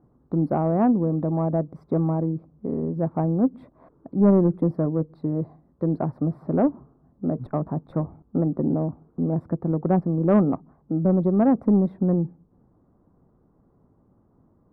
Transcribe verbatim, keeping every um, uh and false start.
ድምጻውያን ወይም ደግሞ አዳዲስ ጀማሪ ዘፋኞች የሌሎችን ሰዎች ድምጽ አስመስለው መጫወታቸው ምንድነው የሚያስከትለው ጉዳት የሚለው ነው በመጀመሪያ ትንሽ ምን